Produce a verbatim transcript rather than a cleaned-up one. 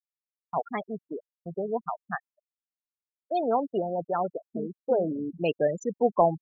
好看一点，你觉得是好看的，因为你用别人的标准，其实对于每个人是不公平